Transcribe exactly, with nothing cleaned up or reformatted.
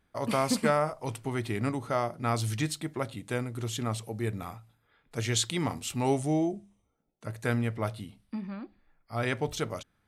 Otázka, odpověď je jednoduchá. Nás vždycky platí ten, kdo si nás objedná. Takže s kým mám smlouvu, tak ten mě platí. Mm-hmm. Ale je potřeba.